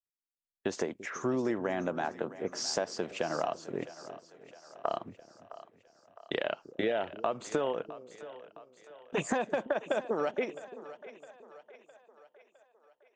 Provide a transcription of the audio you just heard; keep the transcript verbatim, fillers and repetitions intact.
just a truly random act of excessive generosity. Um, yeah, yeah, I'm still, right?